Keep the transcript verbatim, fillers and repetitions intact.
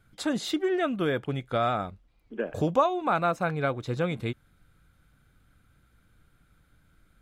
이천십일 년도에 보니까 네. 고바우 만화상이라고 제정이 돼